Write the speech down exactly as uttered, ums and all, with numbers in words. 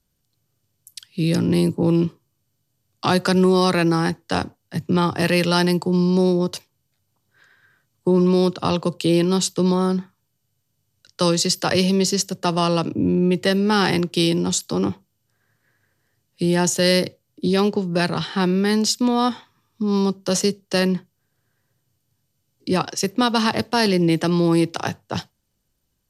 jo niin kuin aika nuorena, että, että mä oon erilainen kuin muut. Kun muut alkoi kiinnostumaan toisista ihmisistä tavalla, miten mä en kiinnostunut. Ja se jonkun verran hämmensi mua, mutta sitten, ja sitten mä vähän epäilin niitä muita, että,